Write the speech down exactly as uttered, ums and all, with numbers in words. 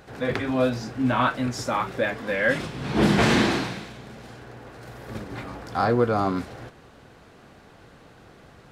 It was not in stock back there. I would, um...